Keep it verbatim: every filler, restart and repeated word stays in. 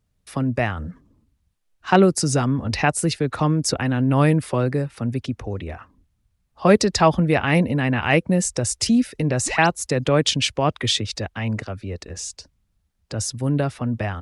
von Bern. Hallo zusammen und herzlich willkommen zu einer neuen Folge von Wikipedia. Heute tauchen wir ein in ein Ereignis, das tief in das Herz der deutschen Sportgeschichte eingraviert ist. Das Wunder von Bern.